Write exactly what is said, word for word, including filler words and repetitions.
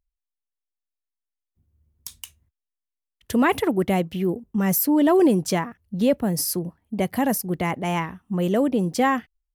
Tumatir guda biyu masu launin ja gefensu da karas guda ɗaya mai launin ja